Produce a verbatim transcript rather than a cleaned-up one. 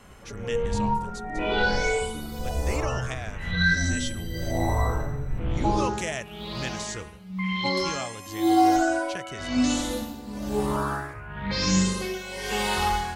tremendous offensive team. But they don't have positional play. You look at Minnesota, Nickeil Alexander-Walker, check his name.